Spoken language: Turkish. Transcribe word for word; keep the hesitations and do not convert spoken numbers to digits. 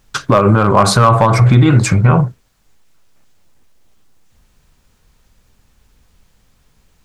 Bilmiyorum. Arsenal falan çok iyi değildi çünkü ama.